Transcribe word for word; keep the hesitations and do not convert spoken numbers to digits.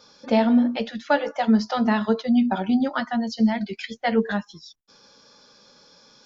Ce terme est toutefois le terme standard retenu par l'Union internationale de cristallographie.